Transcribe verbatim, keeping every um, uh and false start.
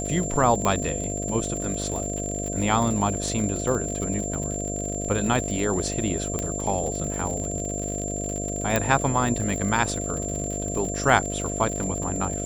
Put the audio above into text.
Few prowled by day, most of them slept, and the island might have seemed deserted to a newcomer, but at night the air was hideous with their calls and howling. I had half a mind to make a massacre of them, to build traps or fight them with my knife,